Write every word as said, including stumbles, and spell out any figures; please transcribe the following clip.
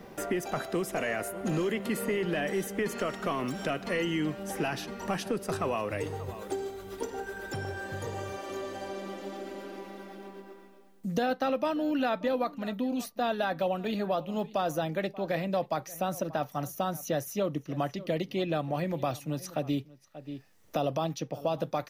اس پی اس پختو سره یاست. نوري کیسې له اس پی اس ډاٹ کام ډاٹ اي يو سلاش پښتو څخه واورئ. د طالبانو لا بیا واکمنېدو وروسته لا غونډوي هوادونو په ځانګړي توګه هند او پاکستان سره د افغانستان سیاسي او ډیپلوماټیک اړیکې له مهمو بحثونو څخه دي. طالبان چې په خوا د پاکستان